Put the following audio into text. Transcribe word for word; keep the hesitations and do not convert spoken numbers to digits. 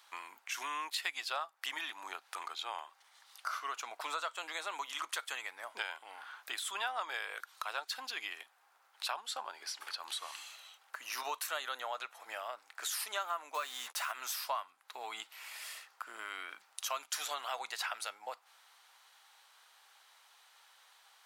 음, 중책이자 비밀 임무였던 거죠. 그렇죠. 뭐 군사작전 중에서는 뭐 일 급 작전이겠네요. 네. 음. 근데 이 순양함의 가장 천적이 잠수함 아니겠습니까? 잠수함. 그 유보트나 이런 영화들 보면 그 순양함과 이 잠수함 또 이 그 전투선하고 이제 잠수함 뭐